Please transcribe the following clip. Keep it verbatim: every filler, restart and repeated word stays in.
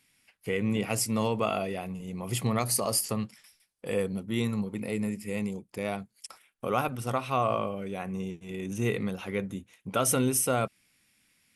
فاهمني؟ حاسس ان هو بقى يعني ما فيش منافسة اصلا آه، ما بينه وما بين اي نادي تاني وبتاع. فالواحد بصراحة يعني زهق من الحاجات دي. انت اصلا لسه